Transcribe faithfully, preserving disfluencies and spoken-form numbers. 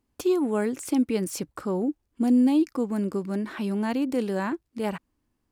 थि वर्ल्ड चेम्पियनशिपखौ मोननै गुबुन गुबुन हायुंआरि दोलोआ देरहा